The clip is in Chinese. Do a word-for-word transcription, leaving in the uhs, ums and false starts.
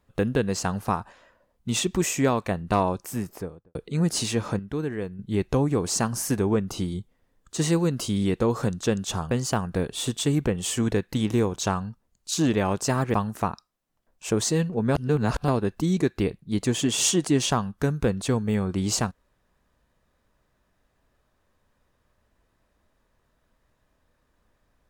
等等的想法，你是不需要感到自责的，因为其实很多的人也都有相似的问题，这些问题也都很正常。分享的是这一本书的第六章，治疗家人方法。首先我们要拿到的第一个点，也就是世界上根本就没有理想。